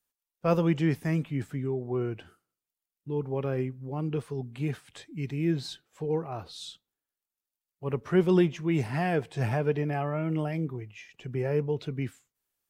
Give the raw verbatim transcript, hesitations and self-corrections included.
Father, we do thank you for your word. Lord, what a wonderful gift it is for us. What a privilege we have to have it in our own language, to be able to be